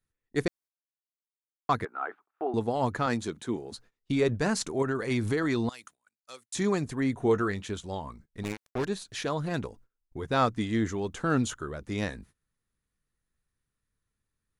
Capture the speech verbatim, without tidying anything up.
If a pocket knife full of all kinds of tools, he had best order a very light one of two and three quarter inches long and a tortoise shell handle, without the usual turn screw at the end.